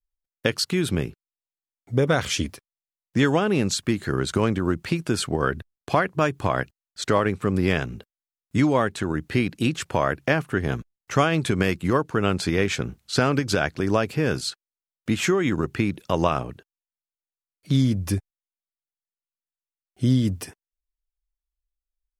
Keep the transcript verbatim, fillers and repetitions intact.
Excuse me. ببخشید. The Iranian speaker is going to repeat this word part by part, starting from the end. You are to repeat each part after him, trying to make your pronunciation sound exactly like his. Be sure you repeat aloud. Eid. Eid.